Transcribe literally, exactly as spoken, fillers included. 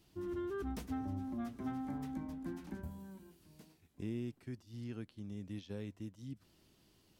Et que dire qui n'ait déjà été dit ?